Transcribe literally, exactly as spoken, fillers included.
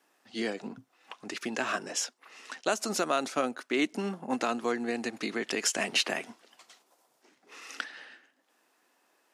Jürgen und ich bin der Hannes. Lasst uns am Anfang beten und dann wollen wir in den Bibeltext einsteigen.